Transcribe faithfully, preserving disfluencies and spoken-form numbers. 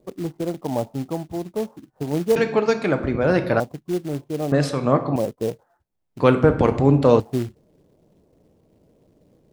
lo hicieron como a cinco puntos. Según yo recuerdo que la primera de Karate Kid no hicieron eso, ¿no? Como de que golpe por punto. Sí.